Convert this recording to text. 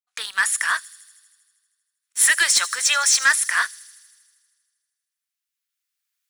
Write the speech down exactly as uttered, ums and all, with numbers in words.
っていますか？すぐ食事をしますか？